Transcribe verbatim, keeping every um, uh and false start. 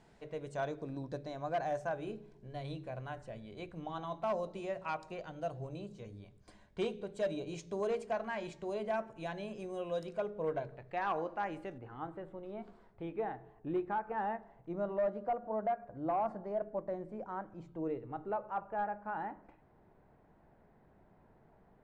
कहते बेचारे को लूटते हैं, मगर ऐसा भी नहीं करना चाहिए। एक मानवता होती है आपके अंदर होनी चाहिए, ठीक। तो चलिए स्टोरेज करना है, स्टोरेज आप यानी इम्यूनोलॉजिकल प्रोडक्ट क्या होता है इसे ध्यान से सुनिए, ठीक है। लिखा क्या है, immunological product loss there potency on storage, मतलब अब क्या रखा है